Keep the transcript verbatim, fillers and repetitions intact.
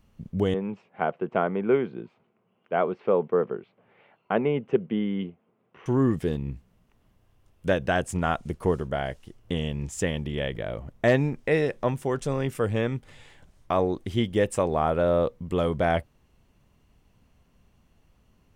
wins half the time he loses. That was Phillip Rivers. I need to be proven that that's not the quarterback in San Diego. And it, unfortunately for him, I'll, he gets a lot of blowback